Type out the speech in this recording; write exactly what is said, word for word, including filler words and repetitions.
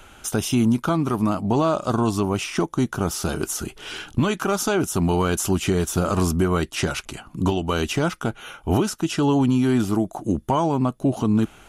Стасия Никандровна была розовощекой красавицей. Но и красавицам, бывает, случается разбивать чашки. Голубая чашка выскочила у нее из рук, упала на кухонный